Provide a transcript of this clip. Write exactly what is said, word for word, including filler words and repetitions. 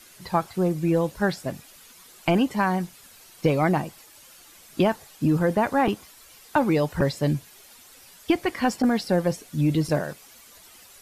talk to a real person. Anytime, day or night. Yep, you heard that right. A real person. Get the customer service you deserve.